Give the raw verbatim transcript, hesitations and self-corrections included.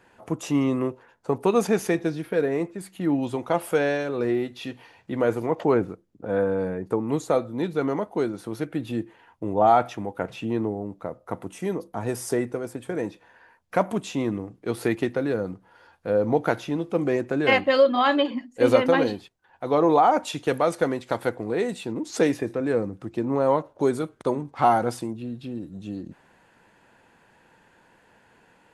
cappuccino. São todas receitas diferentes que usam café, leite e mais alguma coisa. É, então, nos Estados Unidos é a mesma coisa. Se você pedir um latte, um mochaccino ou um ca- cappuccino, a receita vai ser diferente. Cappuccino, eu sei que é italiano. É, mochaccino também é É, italiano. pelo nome, você já imagina. Exatamente. Agora, o latte, que é basicamente café com leite, não sei se é italiano, porque não é uma coisa tão rara assim de, de, de